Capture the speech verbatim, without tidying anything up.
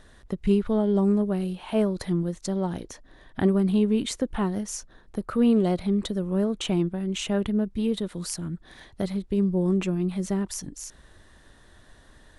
The people along the way hailed him with delight, and when he reached the palace, the queen led him to the royal chamber and showed him a beautiful son that had been born during his absence.